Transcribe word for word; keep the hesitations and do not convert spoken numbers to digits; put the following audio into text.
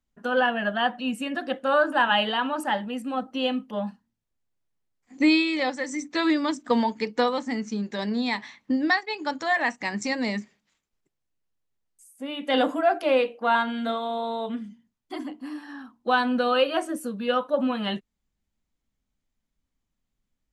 La verdad, y siento que todos la bailamos al mismo tiempo. Sí, o sea, sí estuvimos como que todos en sintonía, más bien con todas las canciones. Sí, te lo juro que cuando, cuando ella se subió como en el